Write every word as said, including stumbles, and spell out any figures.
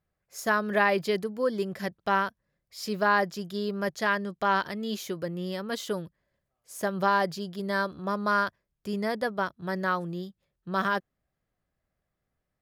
ꯁꯥꯝꯔꯥꯖ꯭ꯌꯗꯨꯕꯨ ꯂꯤꯡꯈꯠꯄ ꯁꯤꯕꯥꯖꯤꯒꯤ ꯃꯆꯥꯅꯨꯄꯥ ꯑꯅꯤꯁꯨꯕꯅꯤ ꯑꯃꯁꯨꯡ ꯁꯝꯚꯥꯖꯤꯒꯤꯅ ꯃꯃꯥ ꯇꯤꯟꯅꯗꯕ ꯃꯅꯥꯎꯅꯤ, ꯃꯍꯥꯛ